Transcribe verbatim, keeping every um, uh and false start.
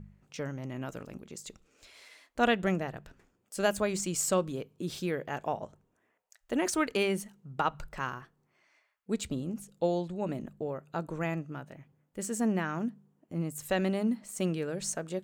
German and other languages too. Thought I'd bring that up. So that's why you see sobie here at all. The next word is babka, which means old woman or a grandmother. This is a noun and it's feminine, singular, subject,